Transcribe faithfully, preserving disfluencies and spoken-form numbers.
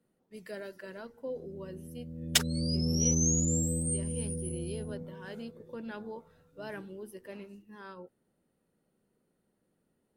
bigaragara ko uwaziteruye yahengereye badahari kuko nabo baramubuze kandi ntawe